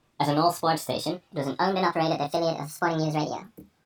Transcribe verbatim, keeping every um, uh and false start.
As a North sports station, it was an owned and operated affiliate of Sporting News Radio.